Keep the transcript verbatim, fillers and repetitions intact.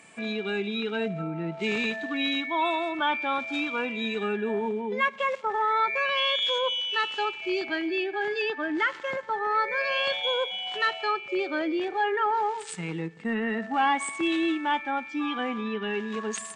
Lire, nous le détruirons, ma tante, lire l'eau. Laquelle prendrez-vous, ma tante, lire, lire, laquelle prendrez-vous, ma tante, lire l'eau. Celle que voici, ma tante, lire, lire.